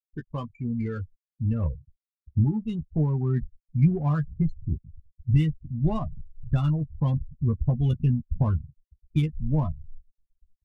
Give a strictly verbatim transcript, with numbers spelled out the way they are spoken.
Mister Trump Junior, no. Moving forward, you are history. This was Donald Trump's Republican Party. It was.